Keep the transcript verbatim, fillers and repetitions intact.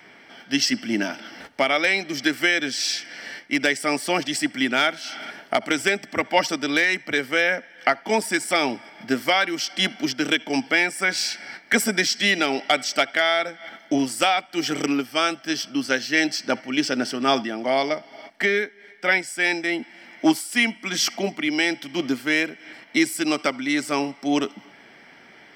disciplinar. Para além dos deveres e das sanções disciplinares, a presente proposta de lei prevê a concessão de vários tipos de recompensas que se destinam a destacar os atos relevantes dos agentes da Polícia Nacional de Angola, que transcendem o simples cumprimento do dever e se notabilizam por